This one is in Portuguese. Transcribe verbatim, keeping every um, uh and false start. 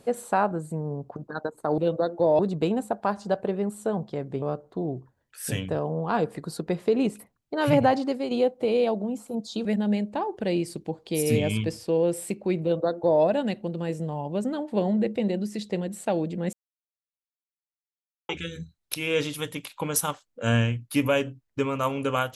interessadas em cuidar da saúde agora, bem nessa parte da prevenção, que é bem eu atuo. Sim. Então, ah, eu fico super feliz. E, na verdade, deveria ter algum incentivo governamental para isso, porque as Sim. pessoas se cuidando agora, né, quando mais novas, não vão depender do sistema de saúde mais. Que a gente vai ter que começar, é, que vai demandar um debate